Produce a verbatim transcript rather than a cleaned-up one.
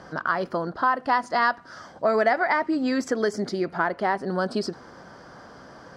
the iPhone podcast app or whatever app you use to listen to your podcast. And once you subscribe,